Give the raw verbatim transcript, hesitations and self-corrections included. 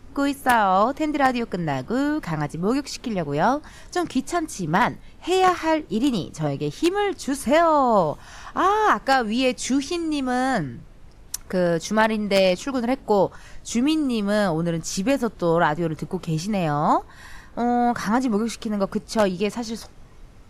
듣고 있어요. 텐드라디오 끝나고 강아지 목욕시키려고요. 좀 귀찮지만 해야 할 일이니 저에게 힘을 주세요. 아, 아까 위에 주희님은 그 주말인데 출근을 했고, 주민님은 오늘은 집에서 또 라디오를 듣고 계시네요. 어, 강아지 목욕시키는 거, 그쵸. 이게 사실 속